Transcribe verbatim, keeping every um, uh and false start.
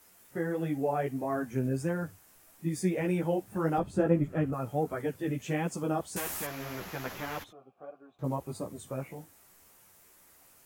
fairly wide margin. Is there, do you see any hope for an upset? Any, not hope, I guess, any chance of an upset? Can, can the Caps or the Predators come up with something special?